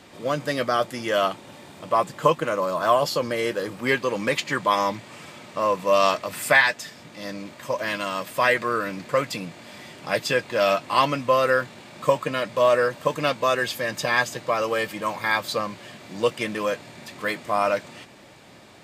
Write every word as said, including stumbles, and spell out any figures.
one thing about the uh, about the coconut oil, I also made a weird little mixture bomb of uh, of fat and and uh, fiber and protein. I took uh, almond butter, coconut butter. Coconut butter is fantastic, by the way. If you don't have some, look into it. It's a great product.